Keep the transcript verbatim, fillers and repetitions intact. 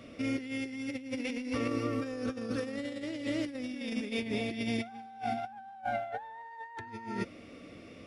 വെറുതെ